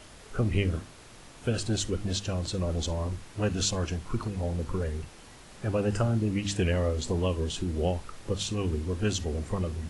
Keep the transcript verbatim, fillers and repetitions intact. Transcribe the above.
"Come here." Festus, with Miss Johnson on his arm, led the sergeant quickly along the parade, and by the time they reached the Narrows the lovers, who walked but slowly, were visible in front of them.